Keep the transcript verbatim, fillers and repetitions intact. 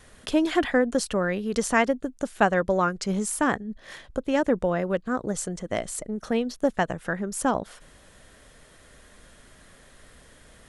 King had heard the story. He decided that the feather belonged to his son, but the other boy would not listen to this and claimed the feather for himself.